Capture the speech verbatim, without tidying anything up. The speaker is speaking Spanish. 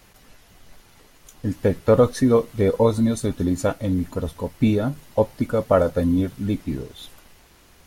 El tetóxido de osmio se utiliza en microscopía óptica para teñir lípidos.